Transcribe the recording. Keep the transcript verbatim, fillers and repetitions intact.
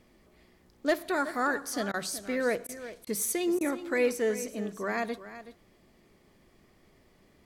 Lift our hearts and our spirits to sing your praises in gratitude